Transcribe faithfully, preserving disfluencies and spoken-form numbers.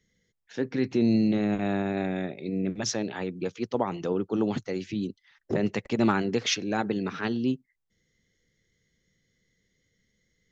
فكرة إن آه، إن مثلا هيبقى فيه طبعا دوري كله محترفين، فأنت كده ما عندكش اللاعب المحلي.